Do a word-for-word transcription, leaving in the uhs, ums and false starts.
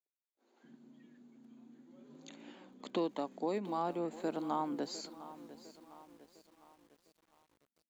кто такой марио фернандес